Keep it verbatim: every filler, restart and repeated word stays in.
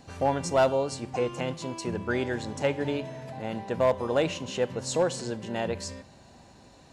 performance levels, you pay attention to the breeder's integrity, and develop a relationship with sources of genetics